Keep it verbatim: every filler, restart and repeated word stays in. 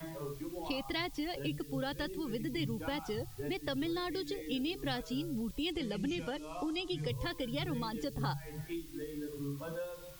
खेतरै च इक पुरातत्वविद दे रूपै च में तमिलनाडु च इ'नें प्राचीन मूर्तियें दे लब्भने पर उ'नें गी कट्ठा करियै रोमांचत हा।